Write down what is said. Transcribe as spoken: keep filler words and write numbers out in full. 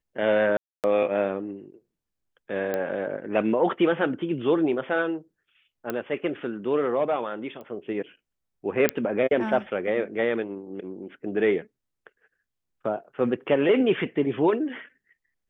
آه آه آه لما اختي مثلا بتيجي تزورني مثلا، انا ساكن في الدور الرابع وما عنديش اسانسير، وهي بتبقى جايه مسافره جايه جايه من من اسكندريه، فبتكلمني في التليفون